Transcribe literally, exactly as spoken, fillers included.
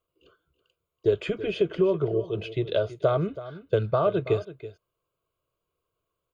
Der typische Chlorgeruch entsteht erst dann, wenn Badegäste